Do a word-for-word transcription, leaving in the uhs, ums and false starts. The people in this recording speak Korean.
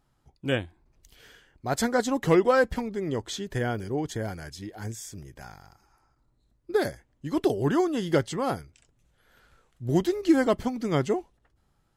네. 마찬가지로 결과의 평등 역시 대안으로 제안하지 않습니다. 네. 이것도 어려운 얘기 같지만 모든 기회가 평등하죠?